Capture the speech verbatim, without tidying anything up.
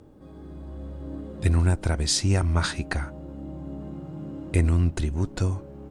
en una travesía mágica, en un tributo